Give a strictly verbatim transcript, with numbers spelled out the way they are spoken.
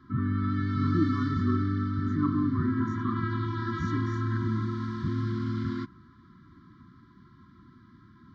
Singapore Marine Restaurant at sixth Avenue.